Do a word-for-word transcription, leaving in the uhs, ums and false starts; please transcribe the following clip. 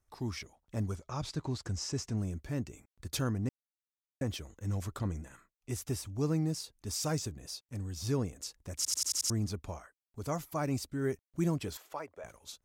crucial. And with obstacles consistently impending, determination essential in overcoming them. It's this willingness, decisiveness, and resilience that sets Marines apart. With our fighting spirit, we don't just fight battles,